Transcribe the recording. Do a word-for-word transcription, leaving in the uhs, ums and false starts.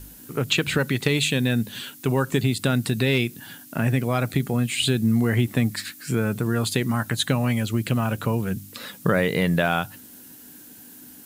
of Chip's reputation and the work that he's done to date, I think a lot of people are interested in where he thinks the, the real estate market's going as we come out of COVID. Right. And uh,